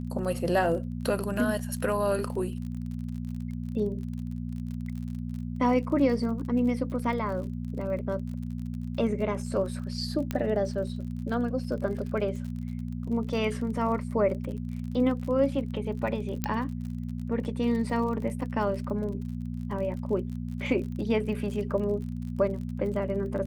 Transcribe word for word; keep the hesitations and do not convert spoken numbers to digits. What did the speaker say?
como ese helado. ¿Tú alguna vez has probado el cuy? Sí, sabe curioso, a mí me supo salado, la verdad. Es grasoso, es súper grasoso. No me gustó tanto por eso. Como que es un sabor fuerte. Y no puedo decir que se parece a, porque tiene un sabor destacado, es como sabe a cuy. Y es difícil como, bueno, pensar en otras